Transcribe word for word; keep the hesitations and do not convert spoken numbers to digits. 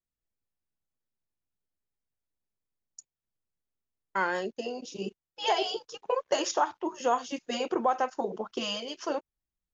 Ah, entendi. E aí, em que contexto o Arthur Jorge veio para o Botafogo? Porque ele foi